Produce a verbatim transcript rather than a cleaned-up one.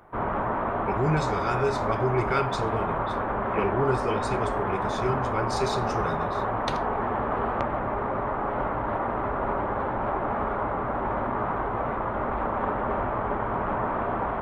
Algunes vegades va publicar amb pseudònims i algunes de les seves publicacions van ser censurades.